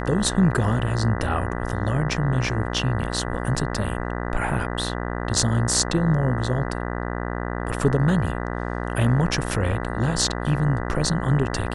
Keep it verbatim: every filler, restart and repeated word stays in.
Those whom God has endowed with a larger measure of genius will entertain, perhaps, designs still more exalted. But for the many, I am much afraid lest even the present undertaking